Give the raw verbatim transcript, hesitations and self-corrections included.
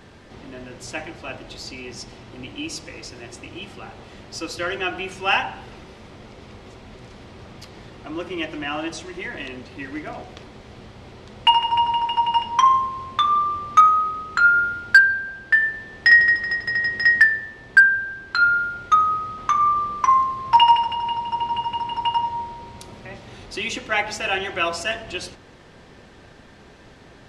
And then the second flat that you see is in the E space, and that's the E flat. So starting on B flat, I'm looking at the mallet instrument here, and here we go. Okay, so you should practice that on your bell set. Just